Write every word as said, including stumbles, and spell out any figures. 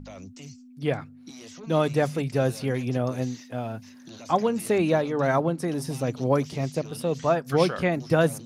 Yeah. No, it definitely does here, you know, and uh I wouldn't say, yeah, you're right. I wouldn't say this is like Roy Kent's episode, but For Roy sure. Kent does